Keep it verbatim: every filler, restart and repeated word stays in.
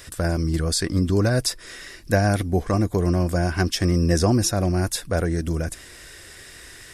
و میراث این دولت در بحران کرونا و همچنین نظام سلامت برای دولت.